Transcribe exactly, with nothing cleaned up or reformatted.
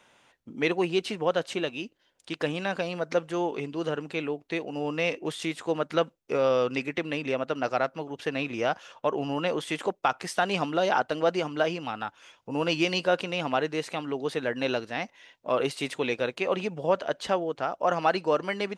मेरे को ये चीज बहुत अच्छी लगी कि कहीं ना कहीं मतलब जो हिंदू धर्म के लोग थे उन्होंने उस चीज को मतलब निगेटिव नहीं लिया, मतलब नकारात्मक रूप से नहीं लिया, और उन्होंने उस चीज को पाकिस्तानी हमला या आतंकवादी हमला ही माना। उन्होंने ये नहीं कहा कि नहीं हमारे देश के हम लोगों से लड़ने लग जाएं और इस चीज को लेकर के, और ये बहुत अच्छा वो था। और हमारी गवर्नमेंट ने भी